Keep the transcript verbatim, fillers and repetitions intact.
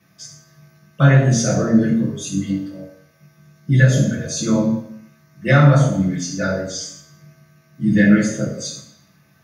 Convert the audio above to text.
para el desarrollo del conocimiento y la superación de ambas universidades y de nuestra nación.